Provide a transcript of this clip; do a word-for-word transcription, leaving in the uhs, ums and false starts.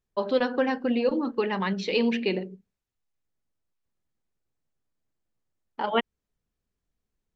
او طول اكلها كل يوم هاكلها، ما عنديش اي مشكله.